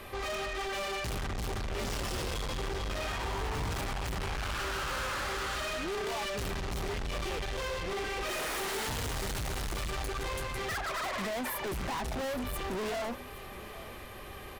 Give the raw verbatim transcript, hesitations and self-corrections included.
This is Backwards Real